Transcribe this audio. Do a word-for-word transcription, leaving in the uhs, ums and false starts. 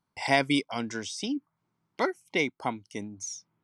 Heavy undersea birthday pumpkins.